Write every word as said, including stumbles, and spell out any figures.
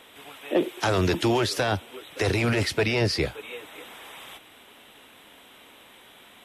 a donde tuvo esta terrible experiencia.